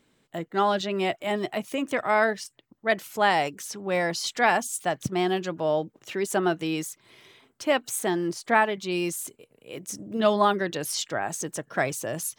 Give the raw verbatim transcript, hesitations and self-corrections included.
acknowledging it. And I think there are red flags where stress that's manageable through some of these tips and strategies, it's no longer just stress, it's a crisis.